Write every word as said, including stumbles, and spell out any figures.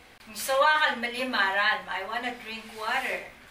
Musawakan malimaran. I want to drink water.